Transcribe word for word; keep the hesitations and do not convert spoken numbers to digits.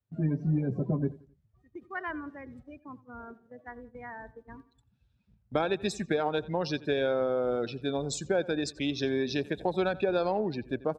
Si ça permet. C'était quoi la mentalité quand euh, vous êtes arrivé à Pékin? Ben, elle était super, honnêtement, j'étais euh, j'étais dans un super état d'esprit. J'ai fait trois Olympiades avant où j'étais pas